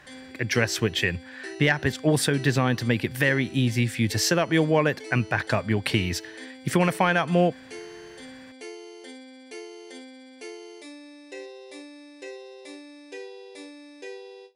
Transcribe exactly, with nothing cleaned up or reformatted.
address switching. The app is also designed to make it very easy for you to set up your wallet and back up your keys. If you want to find out more,